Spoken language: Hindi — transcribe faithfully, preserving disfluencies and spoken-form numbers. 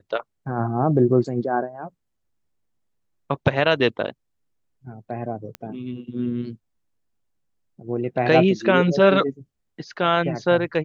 देता हाँ हाँ, बिल्कुल सही जा रहे हैं आप। और पहरा देता है। हाँ, पहरा देता है। हम्म, बोले पहरा कहीं तो इसका दिए आंसर, रहते जैसे। इसका क्या क्या? आंसर